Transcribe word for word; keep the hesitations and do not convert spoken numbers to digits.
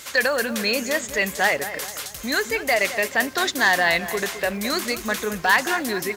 ஒரு மேஜர் ஸ்ட்ரென்த்தா இருக்கு. Music director Santhosh Narayan கொடுத்த மியூசிக் மற்றும் பேக்ரவுண்ட் மியூசிக்